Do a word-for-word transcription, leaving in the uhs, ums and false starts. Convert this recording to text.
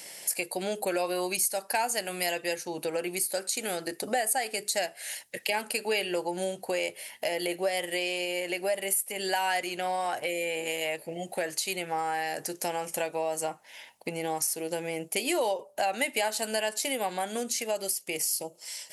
che comunque lo avevo visto a casa e non mi era piaciuto, l'ho rivisto al cinema e ho detto beh sai che c'è, perché anche quello comunque eh, le guerre le guerre stellari, no? E comunque al cinema è tutta un'altra cosa, quindi no, assolutamente. Io a me piace andare al cinema ma non ci vado spesso,